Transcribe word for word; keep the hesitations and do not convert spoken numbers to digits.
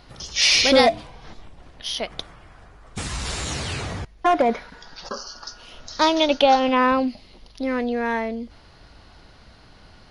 Shit. We're dead. Shit. You're dead. I'm gonna go now. You're on your own.